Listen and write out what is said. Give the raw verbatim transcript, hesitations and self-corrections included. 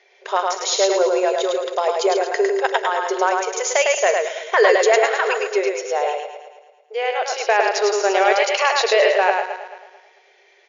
part of the show where we are joined by Gemma Cooper, and I'm delighted to say so. Hello Gemma, how are you doing today? Yeah, not too bad at all, Sonia. I did catch a bit of that